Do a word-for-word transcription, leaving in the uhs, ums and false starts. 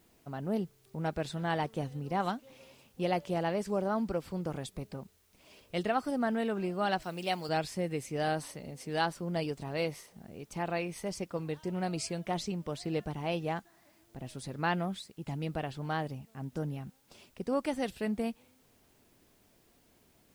a Manuel, una persona a la que admiraba y a la que a la vez guardaba un profundo respeto. El trabajo de Manuel obligó a la familia a mudarse de ciudad en ciudad una y otra vez. Echar raíces se convirtió en una misión casi imposible para ella, para sus hermanos y también para su madre, Antonia, que tuvo que hacer frente